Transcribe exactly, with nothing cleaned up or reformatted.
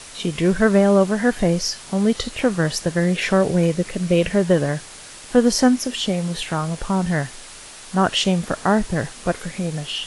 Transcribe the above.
She drew her veil over her face, only to traverse the very short way that conveyed her thither, for the sense of shame was strong upon her. Not shame for Arthur, but for Hamish.